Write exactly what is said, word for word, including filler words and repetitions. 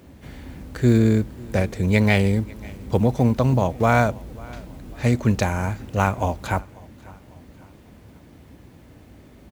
คือ แต่ถึงยังไง ผมก็คงต้องบอกว่า ให้คุณจ๋าลาออกครับ